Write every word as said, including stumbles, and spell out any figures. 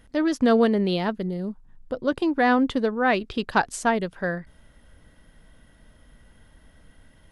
There was no one in the avenue, but looking round to the right he caught sight of her.